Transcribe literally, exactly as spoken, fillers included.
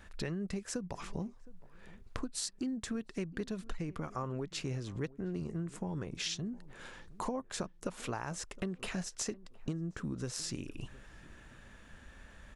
then takes a bottle, puts into it a bit of paper on which he has written the information, corks up the flask, and casts it into the sea.